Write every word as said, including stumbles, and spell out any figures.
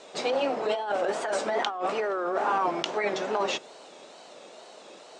Continue with assessment of your um, range of motion.